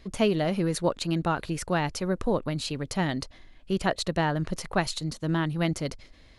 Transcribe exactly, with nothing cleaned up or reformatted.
Taylor, who was watching in Berkeley Square, to report when she returned. He touched a bell and put a question to the man who entered.